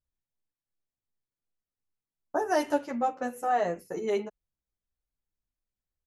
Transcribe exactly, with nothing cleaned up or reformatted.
Pois é, então que boa pessoa é essa? E ainda